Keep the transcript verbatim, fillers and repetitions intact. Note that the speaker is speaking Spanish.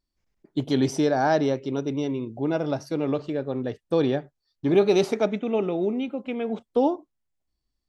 y que lo hiciera Arya, que no tenía ninguna relación o lógica con la historia. Yo creo que de ese capítulo lo único que me gustó